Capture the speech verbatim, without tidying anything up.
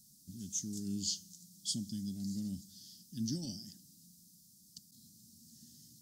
It sure is something that I'm going to enjoy.